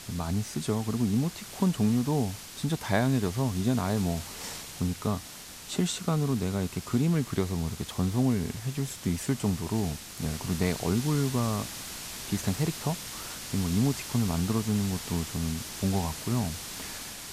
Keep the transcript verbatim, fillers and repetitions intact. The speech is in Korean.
많이 쓰죠. 그리고 이모티콘 종류도 진짜 다양해져서 이젠 아예 뭐 보니까 실시간으로 내가 이렇게 그림을 그려서 뭐 이렇게 전송을 해줄 수도 있을 정도로, 네, 그리고 내 얼굴과 비슷한 캐릭터, 뭐 이모티콘을 만들어주는 것도 저는 본 것 같고요.